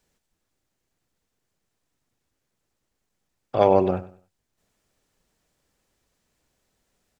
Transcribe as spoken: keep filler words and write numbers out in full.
اه والله.